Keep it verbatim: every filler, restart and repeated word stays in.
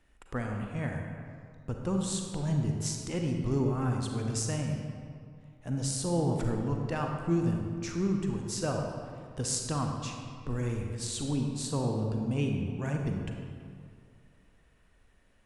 brown hair, but those splendid, steady blue eyes were the same, and the soul of her looked out through them, true to itself, the staunch, brave, sweet soul of the maiden ripened